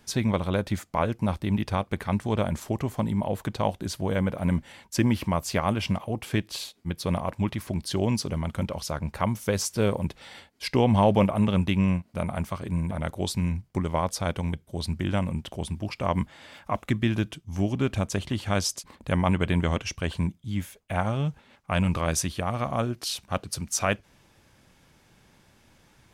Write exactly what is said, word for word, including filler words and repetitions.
Deswegen, weil relativ bald, nachdem die Tat bekannt wurde, ein Foto von ihm aufgetaucht ist, wo er mit einem ziemlich martialischen Outfit, mit so einer Art Multifunktions- oder man könnte auch sagen Kampfweste und Sturmhaube und anderen Dingen dann einfach in einer großen Boulevardzeitung mit großen Bildern und großen Buchstaben abgebildet wurde. Tatsächlich heißt der Mann, über den wir heute sprechen, Yves R., einunddreißig Jahre alt, hatte zum Zeitpunkt